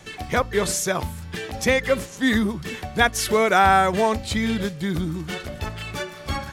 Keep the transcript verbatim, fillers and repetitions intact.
Help yourself, take a few. That's what I want you to do.